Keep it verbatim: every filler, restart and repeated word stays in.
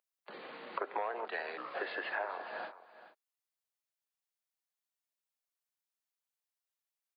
Good morning, Dave. This is Hal.